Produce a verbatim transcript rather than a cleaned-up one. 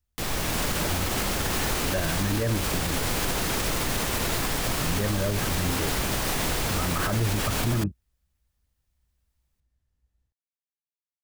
ده انا جامد في الموضوع، جامد اوي في الموضوع، ما حدش بيفكرنا